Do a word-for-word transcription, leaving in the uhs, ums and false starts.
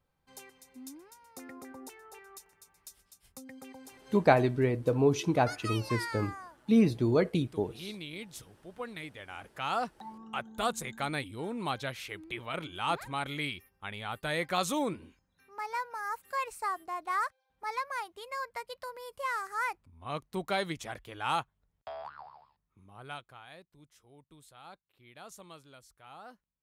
To calibrate the motion capturing system, please do a T-pose. तुम्ही NEET झोपू पण नाही देणार का? आत्ताच एकानं येऊन माझ्या शेपटीवर लाथ मारली आणि आता एक अजून. मला माफ कर साब दादा. मला माहिती नव्हतं की तुम्ही इथे आहात. मग तू काय विचार केला? मला काय तू छोटूसा किडा समजलास का?